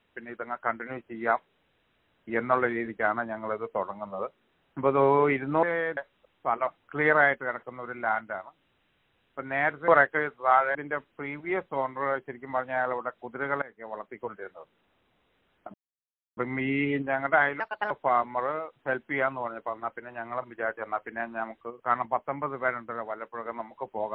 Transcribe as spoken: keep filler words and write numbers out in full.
പിന്നെ ഇതങ്ങ് കണ്ടിന്യൂ ചെയ്യാം എന്നുള്ള രീതിക്കാണ് ഞങ്ങളിത് തുടങ്ങുന്നത്. അപ്പോൾ ഇത് ഇരുന്നൂറ് സ്ഥലം ക്ലിയർ ആയിട്ട് കിടക്കുന്ന ഒരു ലാൻഡാണ്. അപ്പം നേരത്തെ കുറേയൊക്കെ അതിൻ്റെ പ്രീവിയസ് ഓണർ ശരിക്കും പറഞ്ഞാൽ അയാൾ ഇവിടെ കുതിരകളെയൊക്കെ വളർത്തിക്കൊണ്ടിരുന്നത്. അപ്പം ഈ ഞങ്ങളുടെ അയൽവക്ക ഫാമർ ഹെൽപ്പ് ചെയ്യാന്ന് പറഞ്ഞപ്പോൾ എന്നാൽ പിന്നെ ഞങ്ങളും വിചാരിച്ചു എന്നാൽ പിന്നെ നമുക്ക് കാരണം പത്തൊമ്പത് പേരുണ്ട് വല്ലപ്പോഴൊക്കെ നമുക്ക് പോകാം.